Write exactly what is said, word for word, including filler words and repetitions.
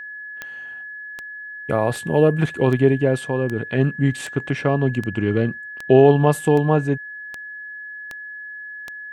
Ya aslında olabilir ki o da geri gelse olabilir. En büyük sıkıntı şu an o gibi duruyor. Ben o olmazsa olmaz